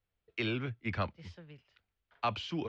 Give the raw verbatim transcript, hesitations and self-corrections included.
elleve i kampen. Det er så vildt. Absurd.